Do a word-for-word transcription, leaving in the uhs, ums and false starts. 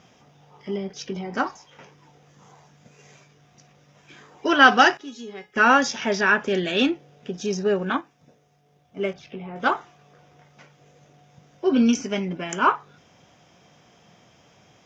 على هذا الشكل هذا. ولابا كيجي هكا شي حاجه عاطيه للعين، كتجي زويونه على هذا الشكل هذا. وبالنسبه للنباله